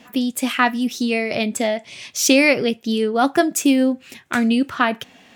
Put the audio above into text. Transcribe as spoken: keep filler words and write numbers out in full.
happy to have you here and to share it with you. Welcome to our new podcast.